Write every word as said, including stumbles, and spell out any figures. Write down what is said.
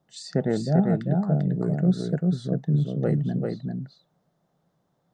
Seriale atliko įvairius epizodinius vaidmenis.